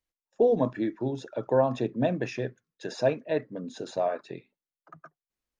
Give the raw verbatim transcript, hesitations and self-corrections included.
Former pupils are granted membership to Saint Edmund's Society.